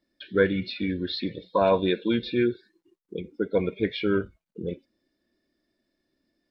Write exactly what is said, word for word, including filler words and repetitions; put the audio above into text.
ready to receive a file via Bluetooth, then click on the picture, and then